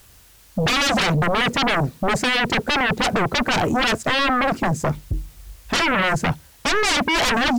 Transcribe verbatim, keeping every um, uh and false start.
daraja da martaba masarautar Kano ta ɗaukaka a iya tsawon mulkinsa. Haihuwarsa, an haifi Alhaji